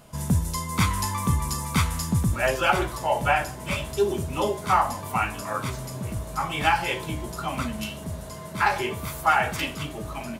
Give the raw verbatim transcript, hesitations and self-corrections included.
As I recall back then, it was no problem finding artists. I mean, I had people coming to me. I had five, ten people coming to me